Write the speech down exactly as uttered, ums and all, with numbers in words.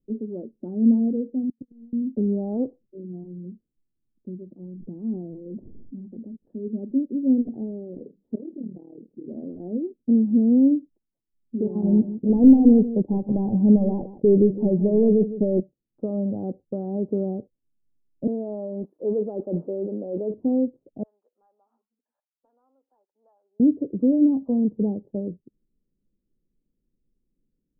this is what, cyanide or something? Yep. And they just all died. And I was like, that's crazy. I think even uh, children died too there, right? Mm-hmm. Yeah. yeah. My mom used to talk about him a lot too, because there was a church growing up where I grew up, and it was like a big mega church, and my mom, my mom was like, no, you could, we're not going to that church.